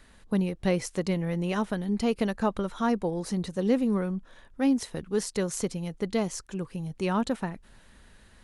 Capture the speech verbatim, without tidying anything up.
When he had placed the dinner in the oven and taken a couple of highballs into the living room, Rainsford was still sitting at the desk looking at the artifact.